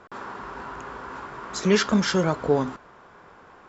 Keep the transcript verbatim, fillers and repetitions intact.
слишком широко